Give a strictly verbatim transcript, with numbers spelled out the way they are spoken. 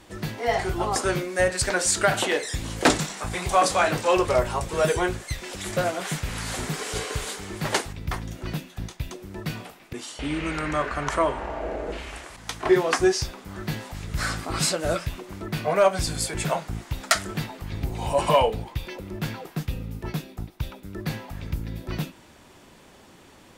Yeah. Good luck oh. to them. They're just going to scratch you. I think if I was fighting a polar bear, I'd have to let it win. Fair enough. The human remote control. Peter, what's this? I don't know. I wonder what happens if I switch it on. Whoa.